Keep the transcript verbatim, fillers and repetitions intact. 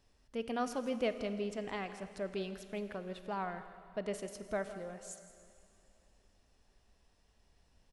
They can also be dipped in beaten eggs after being sprinkled with flour, but this is superfluous.